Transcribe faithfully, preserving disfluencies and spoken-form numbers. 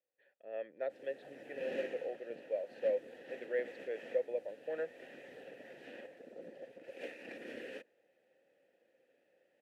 Um, not to mention he's getting a little bit older as well, so I think the Ravens could double up on corner.